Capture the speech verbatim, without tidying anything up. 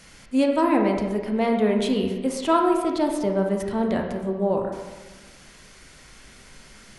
The environment of the Commander-in-Chief is strongly suggestive of his conduct of the war.